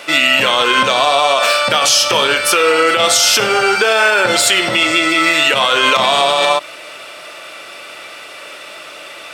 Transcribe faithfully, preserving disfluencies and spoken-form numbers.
Yalla, das Stolze, das Schöne, Simi, Yalla.